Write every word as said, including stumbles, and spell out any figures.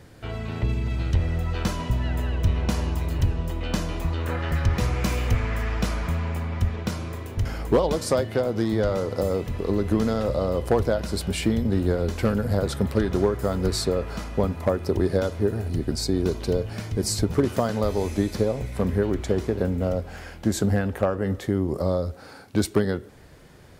Well, it looks like uh, the uh, uh, Laguna uh, fourth axis machine, the uh, turner, has completed the work on this uh, one part that we have here. You can see that uh, it's to a pretty fine level of detail. From here we take it and uh, do some hand carving to uh, just bring it